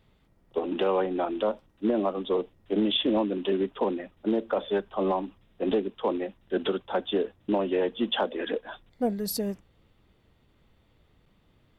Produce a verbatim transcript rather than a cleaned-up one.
돈저와 있는다 내가는 저 미신용된 데비 토네 내 가스에 털람 데비 토네 데들 타지 노예지 차대래 날레세